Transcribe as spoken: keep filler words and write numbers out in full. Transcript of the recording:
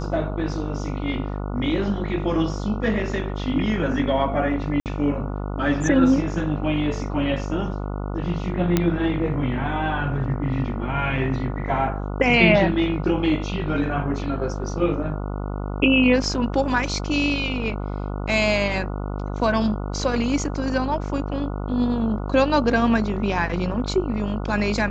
está com pessoas assim que, mesmo que foram super receptivas, igual aparentemente foram, mas mesmo Sim. assim você não conhece, conhece tanto, a gente fica meio, né, envergonhado de pedir demais, de ficar é. meio intrometido ali na rotina das pessoas, né? Isso, por mais que é, foram solícitos, eu não fui com um cronograma de viagem, não tive um planejamento